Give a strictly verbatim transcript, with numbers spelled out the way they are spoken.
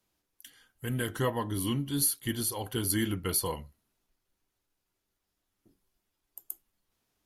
Wenn der Körper gesund ist, geht es auch der Seele besser.